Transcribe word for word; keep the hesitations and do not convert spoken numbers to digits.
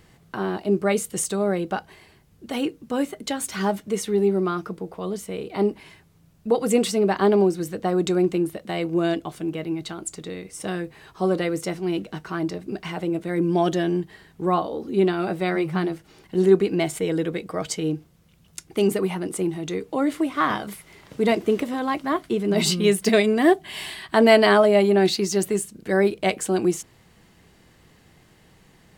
uh, embrace the story, but they both just have this really remarkable quality. And what was interesting about Animals was that they were doing things that they weren't often getting a chance to do. So Holiday was definitely a kind of having a very modern role, you know, a very kind of a little bit messy, a little bit grotty, things that we haven't seen her do. Or if we have, we don't think of her like that, even though mm-hmm. she is doing that. And then Alia, you know, she's just this very excellent... We